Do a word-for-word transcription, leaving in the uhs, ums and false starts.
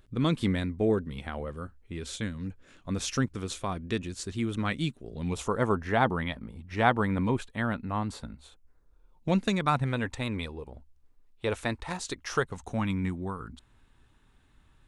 The monkey man bored me, however. He assumed, on the strength of his five digits, that he was my equal and was forever jabbering at me, jabbering the most errant nonsense. One thing about him entertained me a little. He had a fantastic trick of coining new words.